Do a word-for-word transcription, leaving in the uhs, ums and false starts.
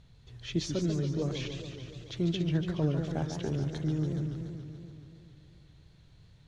She suddenly blushed, changing her color faster than a chameleon.